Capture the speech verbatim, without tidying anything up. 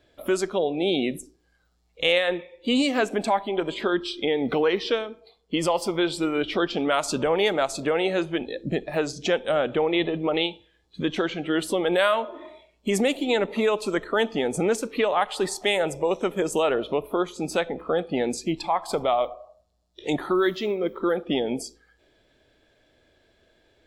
physical needs. And he has been talking to the church in Galatia. He's also visited the church in Macedonia. Macedonia has been has uh, donated money to the church in Jerusalem. And now he's making an appeal to the Corinthians. And this appeal actually spans both of his letters, both First and Second Corinthians. He talks about encouraging the Corinthians